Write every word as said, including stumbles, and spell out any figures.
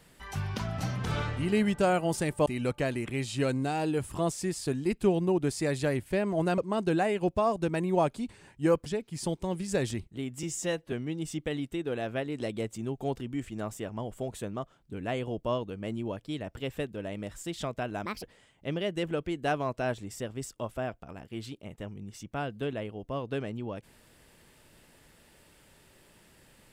Il est huit heures, on s'informe des locales et régionales. Francis Letourneau de C H J A F M. On a un de l'aéroport de Maniwaki. Il y a objets qui sont envisagés. Les dix-sept municipalités de la vallée de la Gatineau contribuent financièrement au fonctionnement de l'aéroport de Maniwaki. La préfète de la M R C, Chantal Lamarche, aimerait développer davantage les services offerts par la régie intermunicipale de l'aéroport de Maniwaki.